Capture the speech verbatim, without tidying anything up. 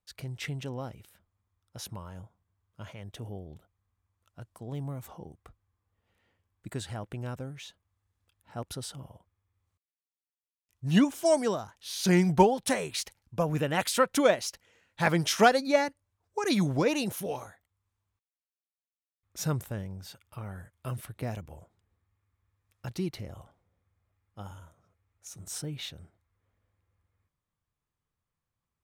can change a life. A smile, a hand to hold, a glimmer of hope. Because helping others helps us all. New formula, same bold taste, but with an extra twist. Haven't tried it yet? What are you waiting for? Some things are unforgettable. A detail, a sensation.